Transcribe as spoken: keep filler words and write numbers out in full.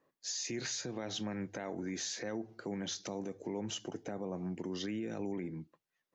Circe va esmentar a Odisseu que un estol de coloms portava l'ambrosia a l'Olimp.